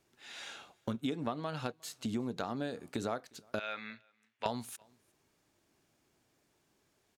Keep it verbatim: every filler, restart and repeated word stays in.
Und irgendwann mal hat die junge Dame gesagt, ähm, warum